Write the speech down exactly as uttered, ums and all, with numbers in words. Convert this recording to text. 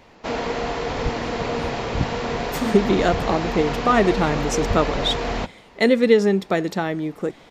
be up on the page by the time this is published. And if it isn't by the time you click